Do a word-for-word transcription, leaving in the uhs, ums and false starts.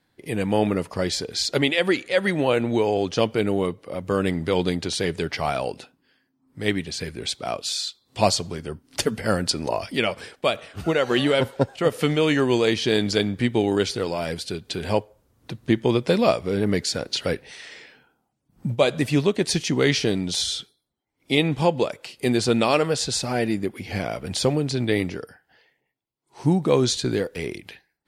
in a moment of crisis. I mean, every everyone will jump into a, a burning building to save their child, maybe to save their spouse, possibly their their parents-in-law, you know. But whatever, you have sort of familiar relations, and people will risk their lives to to help the people that they love, and it makes sense, right? But if you look at situations in public, in this anonymous society that we have, and someone's in danger, who goes to their aid?